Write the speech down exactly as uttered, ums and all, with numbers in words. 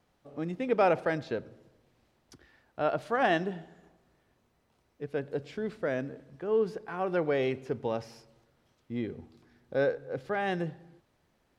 when you think about a friendship, uh, a friend, if a, a true friend, goes out of their way to bless you. Uh, a friend